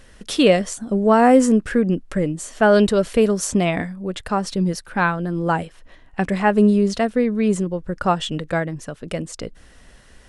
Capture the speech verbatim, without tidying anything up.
Achaeus, a wise and prudent prince, fell into a fatal snare, which cost him his crown and life, after having used every reasonable precaution to guard himself against it.